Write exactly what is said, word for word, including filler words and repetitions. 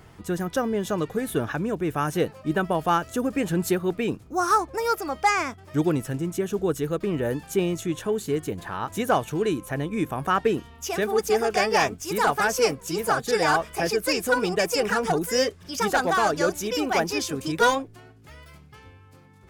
就像账面上的亏损还没有被发现，一旦爆发就会变成结核病。哇哦，那又怎么办？如果你曾经接触过结核病人，建议去抽血检查，及早处理才能预防发病。潜伏结核感染，及早发现，及早治疗，才是最聪明的健康投资。以上广告由疾病管制署提供。